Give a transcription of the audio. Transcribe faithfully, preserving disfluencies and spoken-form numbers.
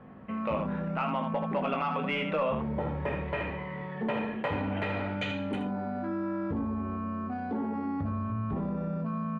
Ito, tamang pokpok lang ako dito.